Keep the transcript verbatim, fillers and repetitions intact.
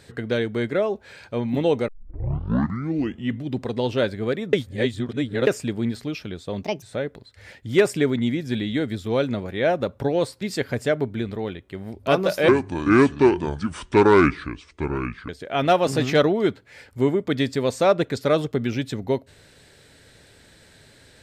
когда-либо играл, много и буду продолжать говорить. Если вы не слышали Sound Disciples, если вы не видели ее визуального ряда, просто видите хотя бы, блин, ролики. Это, это, это да. вторая часть, вторая часть. Она вас угу. очарует, вы выпадете в осадок и сразу побежите в ГОК.